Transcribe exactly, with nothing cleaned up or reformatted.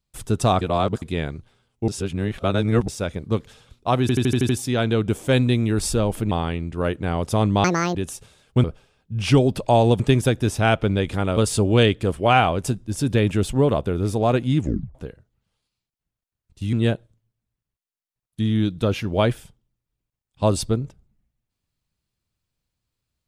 to talk it out again. Decision about in a second. Look, obviously, I know defending yourself in mind right now. It's on my mind. It's when the jolt, all of things like this happen, they kind of us awake of, wow, it's a it's a dangerous world out there. There's a lot of evil out there. Do you yet? Do you? Does your wife, husband,